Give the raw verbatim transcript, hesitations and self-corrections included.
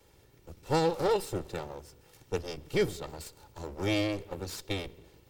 But Paul also tells that he gives us a way of escape